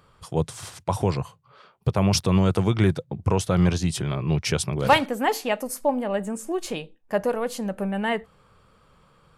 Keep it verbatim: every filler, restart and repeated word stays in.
вот в похожих. Потому что, ну, это выглядит просто омерзительно, ну, честно говоря. Вань, ты знаешь, я тут вспомнил один случай, который очень напоминает